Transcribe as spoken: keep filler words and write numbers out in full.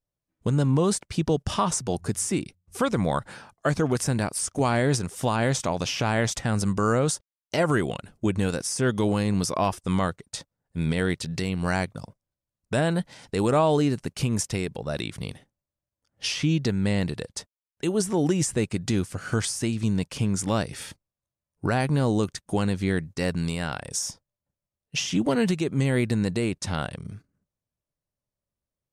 when the most people possible could see. Furthermore, Arthur would send out squires and flyers to all the shires, towns, and boroughs. Everyone would know that Sir Gawain was off the market and married to Dame Ragnell. Then they would all eat at the king's table that evening. She demanded it. It was the least they could do for her saving the king's life. Ragnell looked Guinevere dead in the eyes. She wanted to get married in the daytime.